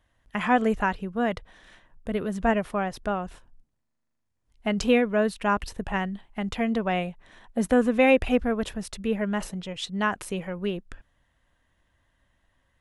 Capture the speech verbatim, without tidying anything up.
I hardly thought he would, but it was better for us both." And here Rose dropped the pen and turned away, as though the very paper which was to be her messenger should not see her weep.